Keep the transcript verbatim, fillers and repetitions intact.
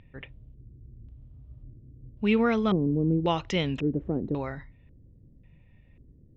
We were alone when we walked in through the front door.